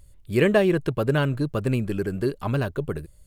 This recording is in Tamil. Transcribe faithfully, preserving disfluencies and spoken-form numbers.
இரண்டாயிரத்து பதினான்கு பதினைந்திலிருந்து அமலாக்கப்படுகிறது.